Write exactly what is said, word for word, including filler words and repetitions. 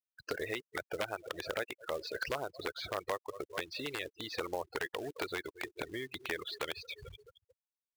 Mootori heitmete vähendamise radikaalseks lahenduseks on pakutud bensiini- ja diiselmootoriga uute sõidukite müügi keelustamist.